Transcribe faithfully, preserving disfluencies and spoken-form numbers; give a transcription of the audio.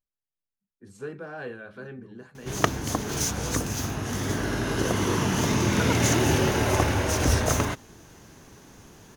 ازاي بقى يا فاهم اللي احنا ايه نقسم الحوار لثلاث